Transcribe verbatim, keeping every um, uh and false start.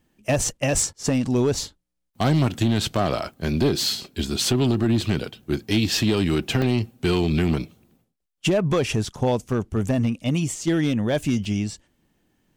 S S Saint Louis. I'm Martin Espada, and this is the Civil Liberties Minute with A C L U attorney Bill Newman. Jeb Bush has called for preventing any Syrian refugees